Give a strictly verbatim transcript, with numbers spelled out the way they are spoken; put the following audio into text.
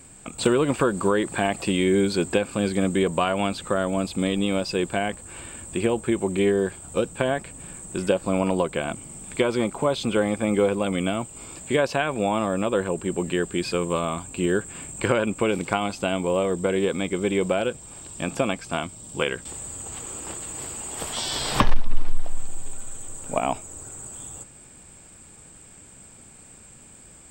So if you're looking for a great pack to use, it definitely is going to be a buy once, cry once, made in U S A pack. The Hill People Gear U T pack is definitely one to look at. If you guys have any questions or anything, go ahead and let me know. If you guys have one or another Hill People Gear piece of uh, gear, go ahead and put it in the comments down below, or better yet, make a video about it. And until next time, later. Wow.